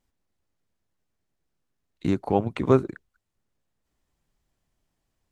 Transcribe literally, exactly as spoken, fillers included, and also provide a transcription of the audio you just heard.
E como que você.